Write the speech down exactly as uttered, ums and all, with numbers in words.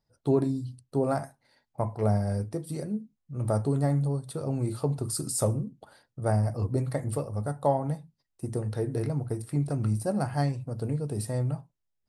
tour đi tour lại, hoặc là tiếp diễn và tour nhanh thôi, chứ ông ấy không thực sự sống và ở bên cạnh vợ và các con ấy. Thì Tường thấy đấy là một cái phim tâm lý rất là hay mà Tuấn Anh có thể xem đó.